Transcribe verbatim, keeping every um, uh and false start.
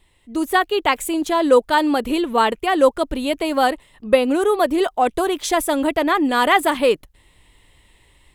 दुचाकी टॅक्सींच्या लोकांमधील वाढत्या लोकप्रियतेवर बेंगळुरूमधील ऑटो रिक्षा संघटना नाराज आहेत.